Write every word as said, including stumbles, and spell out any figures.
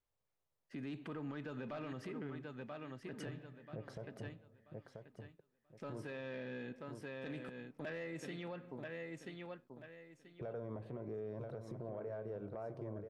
Si te dis puros monitos de palo no sirve, monitos de palo no sirve, ¿cachai? Exacto, exacto. Entonces, entonces tenéis área de diseño igual, área de diseño igual, área de diseño igual. Claro, me imagino que entra así como varias áreas, el backend, el